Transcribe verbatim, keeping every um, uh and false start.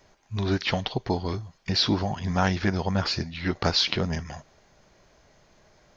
Nous étions trop heureux, et souvent il m'arrivait de remercier Dieu passionnément.